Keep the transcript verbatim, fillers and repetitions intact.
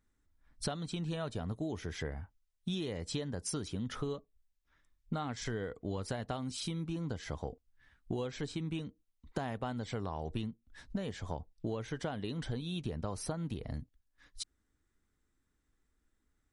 咱们今天要讲的故事是夜间的自行车。那是我在当新兵的时候，我是新兵，带班的是老兵。那时候我是站凌晨一点到三点。